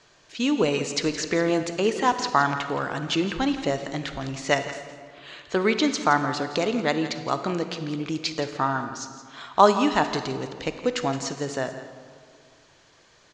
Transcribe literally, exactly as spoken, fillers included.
Few ways to experience ASAP's farm tour on June twenty-fifth and twenty-sixth. The region's farmers are getting ready to welcome the community to their farms. All you have to do is pick which ones to visit.